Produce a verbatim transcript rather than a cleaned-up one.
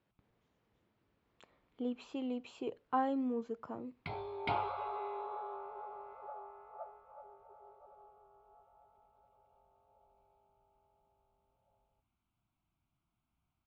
липси липси ай музыка